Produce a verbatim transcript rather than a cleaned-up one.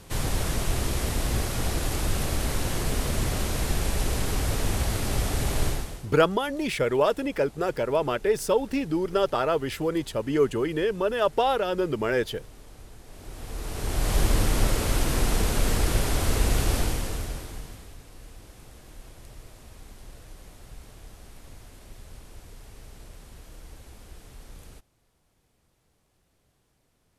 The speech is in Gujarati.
બ્રહ્માંડની શરૂઆતની કલ્પના કરવા માટે સૌથી દૂરના તારાવિશ્વોની છબીઓ જોઈને મને અપાર આનંદ મળે છે.